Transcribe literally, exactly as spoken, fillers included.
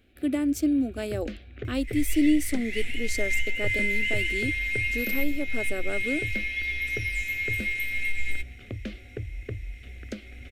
गोदानसिन मुगायाव I T सीनि संगीत रिसार्च एकादेमि बायदि जुथाइ हेफाजाबाबो